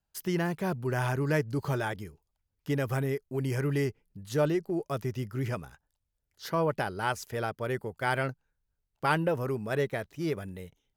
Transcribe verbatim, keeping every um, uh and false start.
अस्तिनाका बुढाहरूलाई दुःख लाग्यो किनभने उनीहरूले जलेको अतिथिगृहमा छवटा लास फेला परेको कारण पाण्डवहरू मरेका थिए भन्ने